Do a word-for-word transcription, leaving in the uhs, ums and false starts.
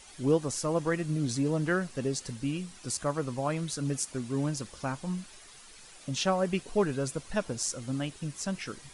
Will the celebrated New Zealander that is to be discover the volumes amidst the ruins of Clapham? And shall I be quoted as the Pepys of the nineteenth century?